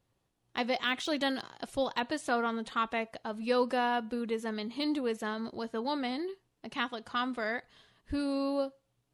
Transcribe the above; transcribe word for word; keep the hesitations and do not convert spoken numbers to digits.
I've actually done a full episode on the topic of yoga, Buddhism, and Hinduism with a woman, a Catholic convert, who